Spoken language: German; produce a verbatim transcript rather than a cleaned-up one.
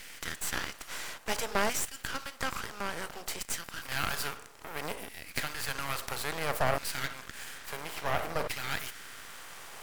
Zeit. Weil die meisten kommen doch immer irgendwie zurück. Ja, also wenn ich, ich kann das ja nur aus persönlicher Erfahrung sagen, für mich war immer klar, ich